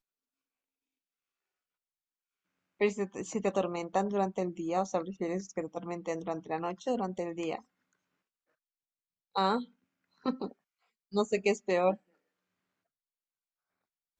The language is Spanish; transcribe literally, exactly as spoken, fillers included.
Pero si te, si te atormentan durante el día, o sea, prefieres que te atormenten durante la noche o durante el día. Ah, no sé qué es peor.